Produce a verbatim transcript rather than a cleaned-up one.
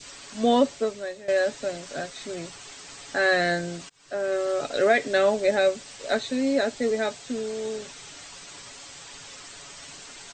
most of Nigeria's songs actually. And uh, right now we have actually I say we have two